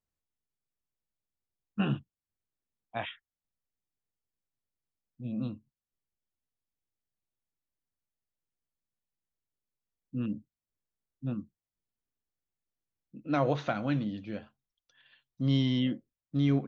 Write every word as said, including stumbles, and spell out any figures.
嗯，哎，嗯嗯嗯嗯，那我反问你一句，你你